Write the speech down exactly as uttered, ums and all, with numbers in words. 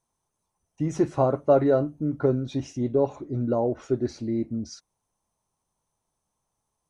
Diese Farbvarianten können sich jedoch im Laufe des Lebens